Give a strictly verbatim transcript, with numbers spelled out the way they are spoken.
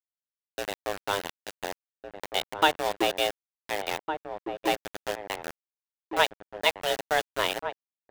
Right will take it. Right will take it. Right. Next one is first night. Right.